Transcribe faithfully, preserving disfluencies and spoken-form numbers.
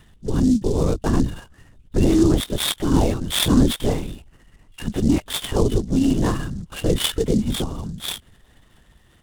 One bore a banner, blue as the sky on a summer's day, and the next held a wee lamb close within his arms.